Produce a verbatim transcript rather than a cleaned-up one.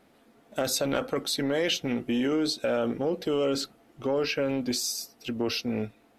As an approximation, we use a multiverse Gaussian distribution.